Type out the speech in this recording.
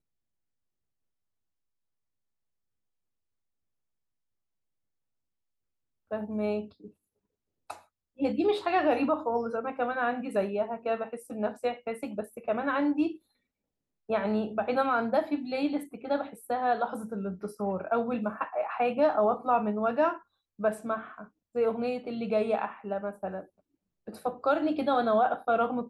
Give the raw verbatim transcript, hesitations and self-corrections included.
فهماكي. هي دي مش حاجة غريبة خالص، أنا كمان عندي زيها كده، بحس بنفس إحساسك، بس كمان عندي يعني بعيدا عن ده في بلاي ليست كده بحسها لحظة الانتصار، أول ما أحقق حاجة أو أطلع من وجع بسمعها، زي أغنية اللي جاية أحلى مثلا، بتفكرني كده وأنا واقفة رغم